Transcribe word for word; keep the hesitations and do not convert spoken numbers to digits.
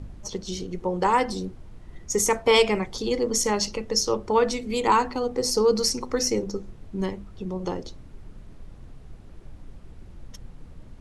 de, de bondade, você se apega naquilo e você acha que a pessoa pode virar aquela pessoa dos cinco por cento, né, de bondade.